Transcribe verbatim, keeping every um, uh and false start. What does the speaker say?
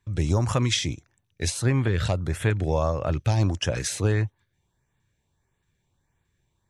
ביום חמישי, עשרים ואחד בפברואר אלפיים ותשע עשרה,